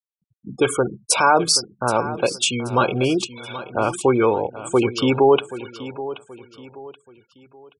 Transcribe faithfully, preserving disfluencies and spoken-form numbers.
different tabs um, that you might need uh, for your for your keyboard.